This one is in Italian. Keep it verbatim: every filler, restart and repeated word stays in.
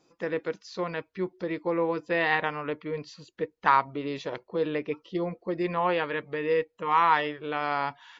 le persone più pericolose erano le più insospettabili, cioè quelle che chiunque di noi avrebbe detto, ah, il